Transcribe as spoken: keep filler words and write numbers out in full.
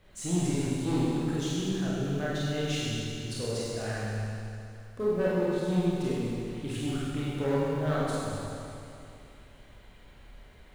It's easy for you because you have an imagination, retorted Diana. But what would you do if you had been born an Outlaw?